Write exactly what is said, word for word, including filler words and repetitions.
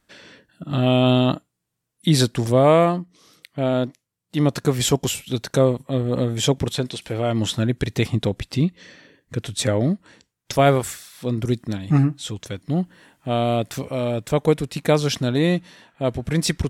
А, и за това а, има такъв висок, така, а, висок процент успеваемост, нали, при техните опити като цяло. Това е в Android, нали, mm-hmm. съответно. А, това, а, това, което ти казваш, нали, а, по принцип